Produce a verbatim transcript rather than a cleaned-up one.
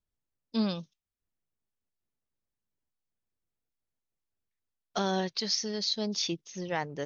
嗯，呃，就是顺其自然的